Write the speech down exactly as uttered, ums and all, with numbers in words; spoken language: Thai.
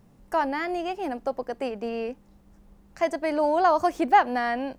ก่อนหน้านี้ก็เห็นทำตัวปกติดีใครจะไปรู้เราว่าเขาคิดแบบนั้น